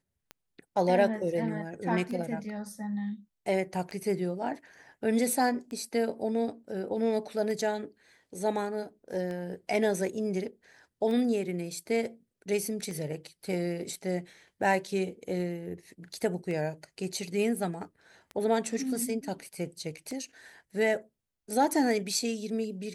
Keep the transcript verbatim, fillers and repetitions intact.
Alarak Evet, öğreniyorlar, evet. örnek Taklit alarak. ediyor seni. Evet, taklit ediyorlar. Önce sen işte onu e, onunla kullanacağın zamanı e, en aza indirip onun yerine işte resim çizerek te- işte belki e, kitap okuyarak geçirdiğin zaman o zaman Hı çocuk da hı. seni taklit edecektir ve zaten hani bir şeyi yirmi bir